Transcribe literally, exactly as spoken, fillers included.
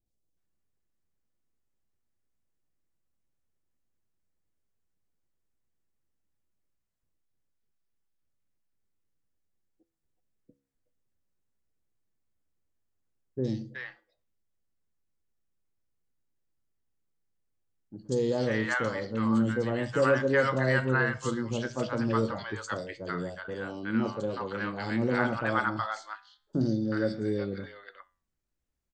Sí, sí, ya lo he visto. Rendimiento. Valencia lo quería traer porque se nos hace falta un mediocampista de calidad, pero no creo que venga. No le van a pagar más. Ya te digo que no.